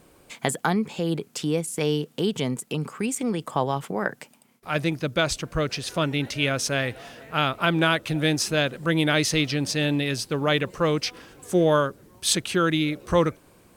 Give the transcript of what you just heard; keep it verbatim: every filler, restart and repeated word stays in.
as unpaid T S A agents increasingly call off work. I think the best approach is funding T S A. Uh, I'm not convinced that bringing ICE agents in is the right approach for security protocol.